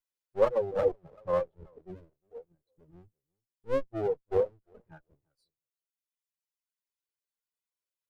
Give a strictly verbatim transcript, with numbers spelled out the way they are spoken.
What a life it causes to be witness to me. Therefore, according to happiness.